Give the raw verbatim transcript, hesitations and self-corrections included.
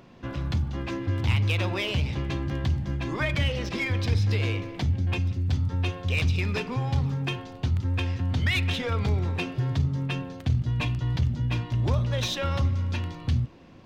Can't get away. Reggae is here to stay. Get in the groove. Make your move. Walk the show.